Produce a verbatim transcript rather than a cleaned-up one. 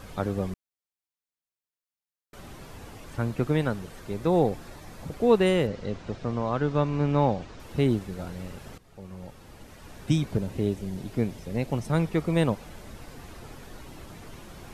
アルバムさんきょくめなんですけど、ここで、えっと、そのアルバムのフェーズがね、このディープなフェーズに行くんですよね。このさんきょくめの